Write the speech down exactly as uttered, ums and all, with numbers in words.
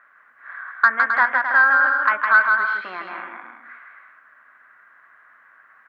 On this episode, I talked with Shannon.